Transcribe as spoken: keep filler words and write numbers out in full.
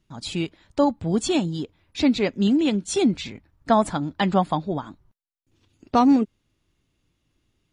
小区都不建议，甚至明令禁止高层安装防护网。保姆